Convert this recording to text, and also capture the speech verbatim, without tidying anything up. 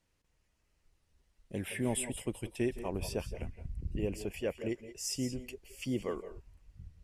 Elle fut ensuite recrutée par le Cercle, et elle se fit appeler Silk Fever.